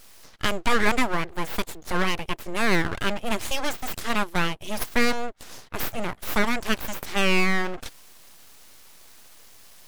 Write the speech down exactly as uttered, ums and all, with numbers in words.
And Barry Underwood was such a joy to get to know. And, you know, he was this kind of, uh, he's from, a, you know, southern Texas town.